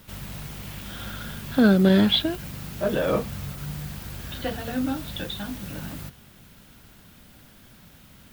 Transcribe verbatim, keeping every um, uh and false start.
Hello, Master. Hello. Is that hello, Master? It sounded like.